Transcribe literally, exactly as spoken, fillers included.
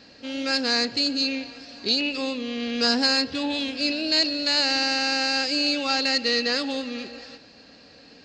أمهاتهم إن أمهاتهم إلا اللائي ولدنهم